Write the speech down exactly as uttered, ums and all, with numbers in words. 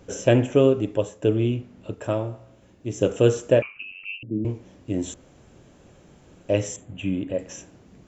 The Central Depository account is the first step in S G X.